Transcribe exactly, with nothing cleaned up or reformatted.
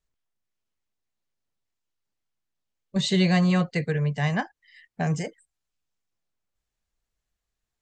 お尻が匂ってくるみたいな感じ。